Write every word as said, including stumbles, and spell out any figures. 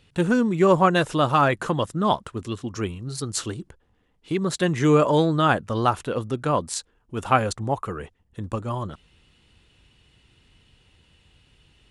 To whom Yoharneth Lahai cometh not with little dreams and sleep, he must endure all night the laughter of the gods with highest mockery in Pegana.